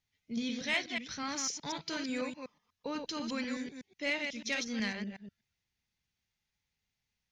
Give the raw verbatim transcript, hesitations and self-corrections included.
Livret du prince Antonio Ottoboni, père du cardinal.